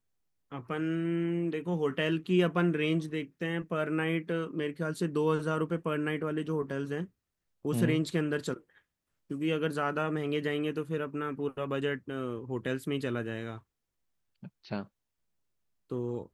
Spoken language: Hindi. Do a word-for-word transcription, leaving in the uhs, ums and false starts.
अपन देखो, होटल की अपन रेंज देखते हैं पर नाइट, मेरे ख्याल से दो हजार रुपये पर नाइट वाले जो होटल्स हैं उस हम्म। रेंज के अंदर चलते हैं। क्योंकि अगर ज़्यादा महंगे जाएंगे तो फिर अपना पूरा बजट होटल्स में ही चला जाएगा। अच्छा। तो